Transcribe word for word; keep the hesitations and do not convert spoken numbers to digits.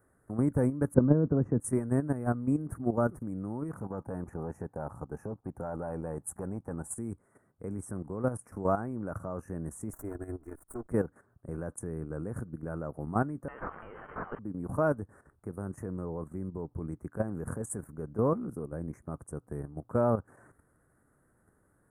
לאומית, האם בצמרת רשת סי אן אן היה מין תמורת מינוי? חברת האם של רשת החדשות פיטרה הלילה את סגנית הנשיא אליסון גולס, שבועיים לאחר שנשיא סי אן אן ג'ף צוקר נאלץ ללכת בגלל הרומנית, במיוחד כיוון שהם מעורבים בו פוליטיקאים וכסף גדול. זה אולי נשמע קצת מוכר.